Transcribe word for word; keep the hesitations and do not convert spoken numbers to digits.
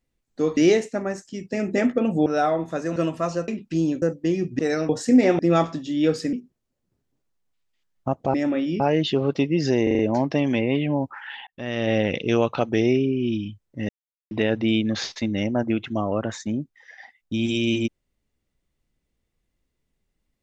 Tô besta, mas que tem um tempo que eu não vou. Lá, fazer um que eu não faço já tem tempinho. Tá meio querendo cinema. Tenho o hábito de ir ao cinema aí. Rapaz, eu vou te dizer, ontem mesmo é, eu acabei é, ideia de ir no cinema de última hora, assim, e